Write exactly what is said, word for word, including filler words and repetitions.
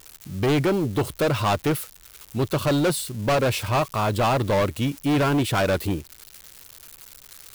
بیگم دختر ہاتف متخلص برشحہ Qajar دور کی ایرانی شاعرہ تھیں۔